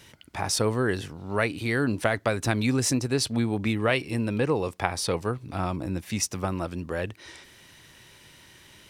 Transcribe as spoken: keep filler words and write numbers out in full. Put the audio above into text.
Passover is right here. In fact, by the time you listen to this, we will be right in the middle of Passover um, and the Feast of Unleavened Bread.